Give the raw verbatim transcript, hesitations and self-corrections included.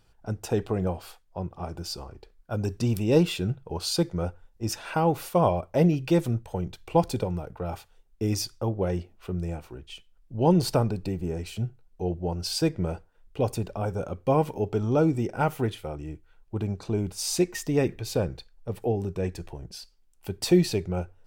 and tapering off on either side. And the deviation, or sigma, is how far any given point plotted on that graph is away from the average. One standard deviation, or one sigma, plotted either above or below the average value would include sixty-eight percent of all the data points. For two sigma,